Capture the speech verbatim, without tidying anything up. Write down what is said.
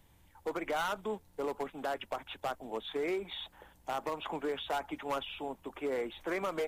Obrigado pela oportunidade de participar com vocês. Ah, vamos conversar aqui de um assunto que é extremamente